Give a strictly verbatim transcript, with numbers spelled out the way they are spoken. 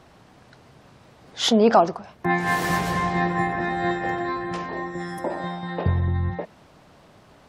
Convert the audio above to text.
是你搞的鬼。